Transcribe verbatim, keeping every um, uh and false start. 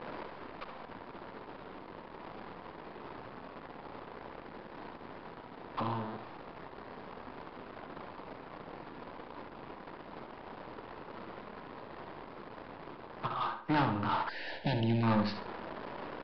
哦。啊，这样啊，那您呢？